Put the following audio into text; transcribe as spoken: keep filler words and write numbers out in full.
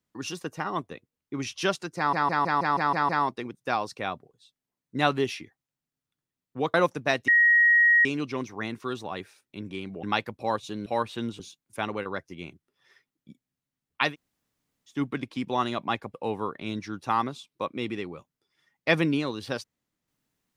It was just a talent thing. It was just a talent, talent, talent, talent, talent, talent thing with the Dallas Cowboys. Now this year, what right off the bat, Daniel Jones ran for his life in game one. Micah Parsons, Parsons found a way to wreck the game. I think it's stupid to keep lining up Micah over Andrew Thomas, but maybe they will. Evan Neal is has